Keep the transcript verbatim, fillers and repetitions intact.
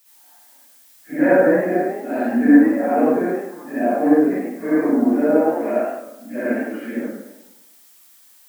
Finalmente, la sintética doce de la fuente fue formulada por la de la explosión.